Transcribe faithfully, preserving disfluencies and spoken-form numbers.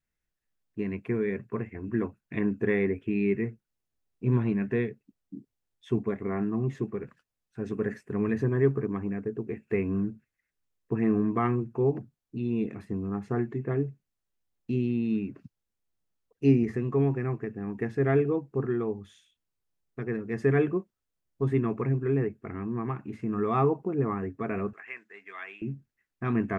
Tiene que ver, por ejemplo, entre elegir, imagínate, súper random y súper, o sea, súper extremo el escenario, pero imagínate tú que estén, pues, en un banco y haciendo un asalto y tal, y, y dicen como que no, que tengo que hacer algo por los, o sea, que tengo que hacer algo, o si no, por ejemplo, le disparan a mi mamá, y si no lo hago, pues le van a disparar a otra gente. Yo ahí, lamentablemente,